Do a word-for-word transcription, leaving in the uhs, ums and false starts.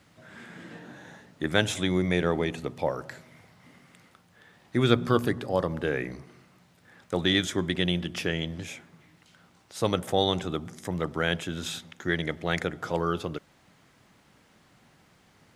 Eventually, we made our way to the park. It was a perfect autumn day. The leaves were beginning to change. Some had fallen to the, from their branches, creating a blanket of colors on the